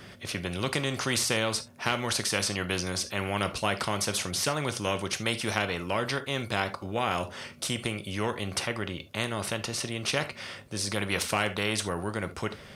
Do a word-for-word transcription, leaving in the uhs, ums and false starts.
If you've been looking to increase sales, have more success in your business, and want to apply concepts from Selling with Love which make you have a larger impact while keeping your integrity and authenticity in check, this is going to be a five days where we're going to put